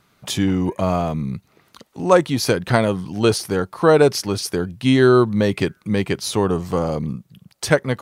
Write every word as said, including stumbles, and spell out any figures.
to, um, like you said, kind of list their credits, list their gear, make it make it sort of um, technical.